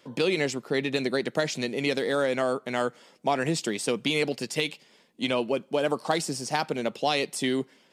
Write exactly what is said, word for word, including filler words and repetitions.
billionaires were created in the Great Depression than any other era in our in our modern history. So being able to take, you know, what whatever crisis has happened and apply it to